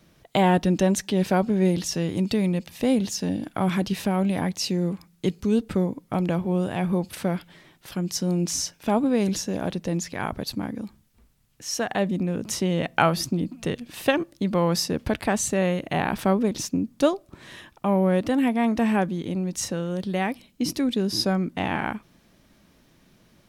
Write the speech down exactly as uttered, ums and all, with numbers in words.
Er den danske fagbevægelse en døende bevægelse, og har de faglige aktive et bud på, om der overhovedet er håb for fremtidens fagbevægelse og det danske arbejdsmarked? Så er vi nået til afsnit fem i vores podcastserie Er fagbevægelsen død? Og den her gang, der har vi inviteret Lærke i studiet, som er